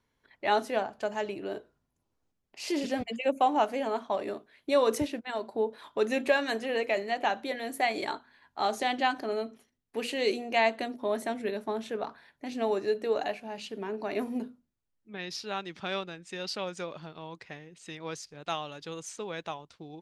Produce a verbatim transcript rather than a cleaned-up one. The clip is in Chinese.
然后去找找他理论。事实证明，这个方法非常的好用，因为我确实没有哭，我就专门就是感觉在打辩论赛一样。啊、虽然这样可能不是应该跟朋友相处的一个方式吧，但是呢，我觉得对我来说还是蛮管用的。没事啊，你朋友能接受就很 OK。行，我学到了，就是思维导图